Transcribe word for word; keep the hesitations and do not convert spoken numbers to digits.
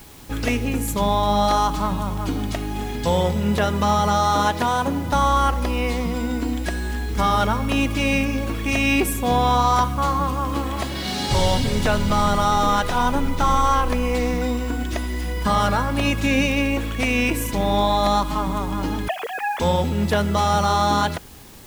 lý xoa om jambala jalantarie tanamiti lý xoa om jambala jalantarie tanamiti lý xoa om jambala